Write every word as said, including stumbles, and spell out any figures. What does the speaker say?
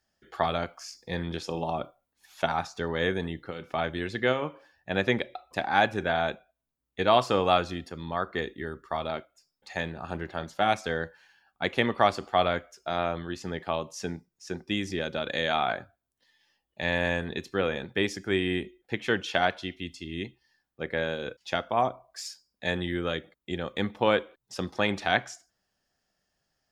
products in just a lot faster way than you could five years ago. And I think to add to that, it also allows you to market your product ten, one hundred times faster. I came across a product um, recently called Syn- Synthesia dot A I, and it's brilliant. Basically, picture ChatGPT like a chat box, and you like, you know, input some plain text,